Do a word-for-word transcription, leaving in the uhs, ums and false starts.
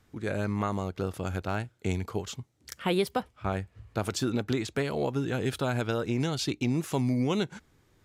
Jeg er meget, meget glad for at have dig, Ane Cortzen. Hej Jesper. Hej. Der for tiden er blæst bagover, ved jeg, efter at have været inde og se inden for murene